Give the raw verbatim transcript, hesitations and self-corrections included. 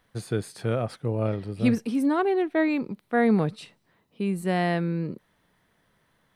Assist to Oscar Wilde, is he was, he's not in it very very much. He's um